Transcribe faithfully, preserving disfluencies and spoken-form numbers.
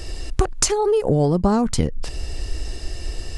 But tell me all about it.